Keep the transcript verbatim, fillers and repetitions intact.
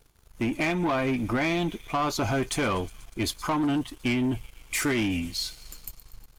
The Amway Grand Plaza Hotel is prominent in trees.